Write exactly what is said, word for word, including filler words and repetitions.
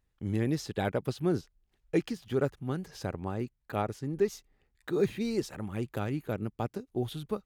میٲنس start ups منٛز أکس جرات مند سرمایہ کار سٕنٛدۍ دٔسۍ کٲفی سرمایہ کٲری کرنہٕ پتہٕ اوسس بہٕ